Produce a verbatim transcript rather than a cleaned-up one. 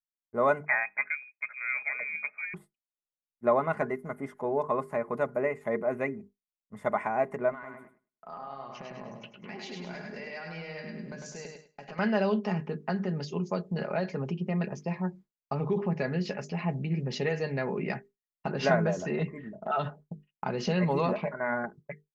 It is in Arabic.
لو أنا لو أنا خليت مفيش قوة خلاص هياخدها ببلاش، هيبقى زيي، مش هبقى حققت اللي أنا عايزه. اه فاهم قصدك، ماشي يعني. بس اتمنى لو انت هتبقى انت المسؤول في وقت من الاوقات لما تيجي تعمل اسلحه، ارجوك ما تعملش اسلحه تبيد البشريه زي النووي يعني، لا علشان لا بس لا ايه. أكيد لا. اه علشان أكيد الموضوع لا. ح... أنا